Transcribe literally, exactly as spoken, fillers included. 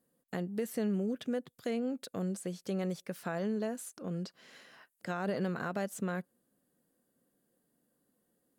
ein bisschen Mut mitbringt und sich Dinge nicht gefallen lässt. Und gerade in einem Arbeitsmarkt